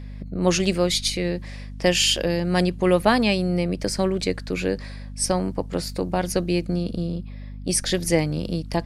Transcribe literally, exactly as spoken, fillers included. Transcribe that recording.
możliwość też manipulowania innymi, to są ludzie, którzy są po prostu bardzo biedni i, i skrzywdzeni. I tak